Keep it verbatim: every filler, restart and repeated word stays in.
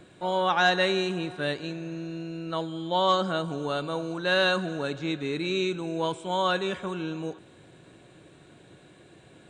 عليه فإن الله هو مولاه وجبريل وصالح المؤمنين